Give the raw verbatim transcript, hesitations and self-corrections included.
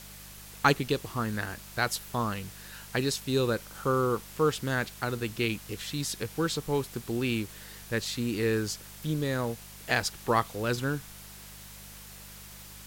I could get behind that. That's fine. I just feel that her first match out of the gate, if she's, if we're supposed to believe that she is female-esque Brock Lesnar,